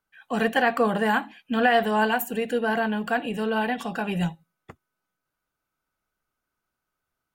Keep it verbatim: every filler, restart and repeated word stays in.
Horretarako, ordea, nola edo hala zuritu beharra neukan idoloaren jokabidea.